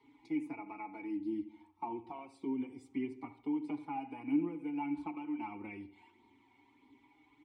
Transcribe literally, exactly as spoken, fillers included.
چې سره برابرېږي او تاسو له اس بي اس پښتو څخه د نن ورځ د لنډ خبرونه اورئ.